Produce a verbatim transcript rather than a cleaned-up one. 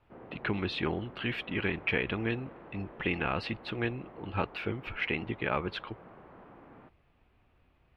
Die Kommission trifft ihre Entscheidungen in Plenarsitzungen und hat fünf ständige Arbeitsgruppen.